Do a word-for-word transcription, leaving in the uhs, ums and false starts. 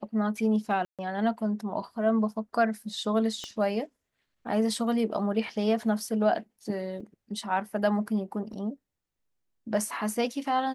أقنعتيني فعلا. يعني أنا كنت مؤخرا بفكر في الشغل شوية، عايزة شغل يبقى مريح ليا في نفس الوقت. آه، مش عارفة ده ممكن يكون ايه، بس حاساكي فعلا